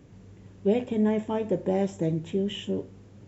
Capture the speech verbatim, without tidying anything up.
where can I find the best Lentil Soup